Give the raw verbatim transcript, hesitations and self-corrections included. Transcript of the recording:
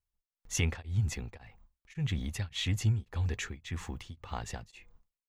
掀开窨井盖，顺着一架十几米高的垂直扶梯爬下去，